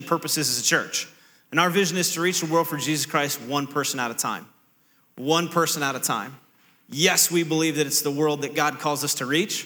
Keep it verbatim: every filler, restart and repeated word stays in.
purposes as a church. And our vision is to reach the world for Jesus Christ one person at a time. One person at a time. Yes, we believe that it's the world that God calls us to reach,